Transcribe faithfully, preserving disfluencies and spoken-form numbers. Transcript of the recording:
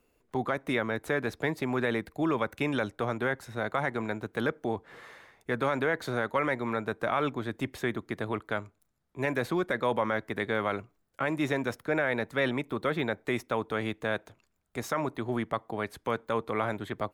Bugatti ja Mercedes-Benzi mudelid kuuluvad kindlalt tuhande üheksasaja kahekümnendate lõpu ja tuhande üheksasaja kolmekümnendate alguse tippsõidukite hulka. Nende suurte kaubamärkide kõrval andis endast kõneainet veel mitu tosinat teist autoehitajat, kes samuti huvi pakkuvaid sportauto lahendusi pakuvad.